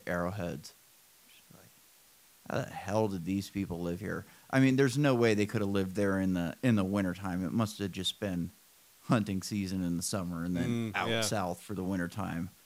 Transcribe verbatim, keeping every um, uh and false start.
arrowheads. Like, how the hell did these people live here? I mean, there's no way they could have lived there in the in the wintertime. It must have just been hunting season in the summer and then mm, out yeah. south for the wintertime.